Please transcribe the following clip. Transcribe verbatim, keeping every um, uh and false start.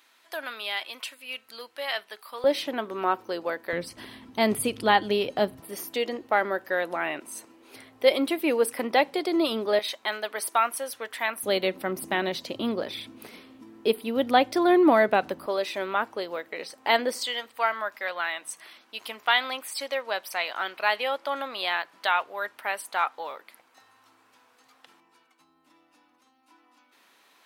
Autonomia interviewed Lupe of the Coalition of Immokalee Workers and Citlali of the Student Farmworker Alliance. The interview was conducted in English and the responses were translated from Spanish to English. If you would like to learn more about the Coalition of Immokalee Workers and the Student Farmworker Alliance, you can find links to their website on radio autonomia dot wordpress dot org.